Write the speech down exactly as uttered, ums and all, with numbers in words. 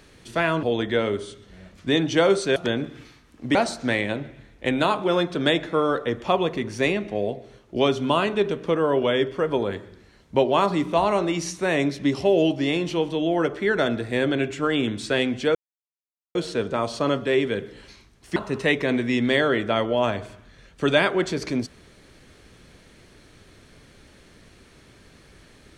found Holy Ghost. Then Joseph, being a just man, and not willing to make her a public example, was minded to put her away privily. But while he thought on these things, behold, the angel of the Lord appeared unto him in a dream, saying, Joseph, thou son of David, fear not to take unto thee Mary thy wife, for that which is conceived